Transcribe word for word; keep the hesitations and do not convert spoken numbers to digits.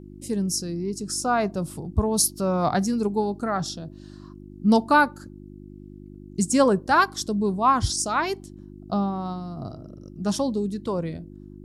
референсы этих сайтов просто один другого краше. Но как сделать так, чтобы ваш сайт э, дошел до аудитории?